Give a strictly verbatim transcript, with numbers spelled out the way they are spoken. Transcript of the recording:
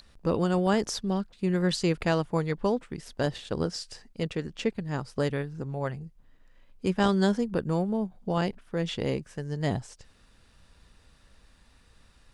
But when a white-smocked University of California poultry specialist entered the chicken house later in the morning, he found nothing but normal, white, fresh eggs in the nest.